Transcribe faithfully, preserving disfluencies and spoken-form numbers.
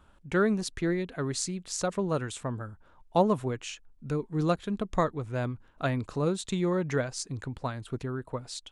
During this period, I received several letters from her, all of which, though reluctant to part with them, I enclosed to your address in compliance with your request.